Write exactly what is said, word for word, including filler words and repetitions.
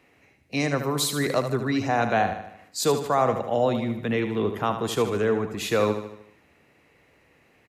anniversary of the Rehab Act. So proud of all you've been able to accomplish over there with the show.